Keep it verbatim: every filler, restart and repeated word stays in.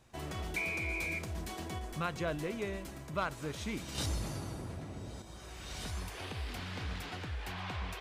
مجله ورزشی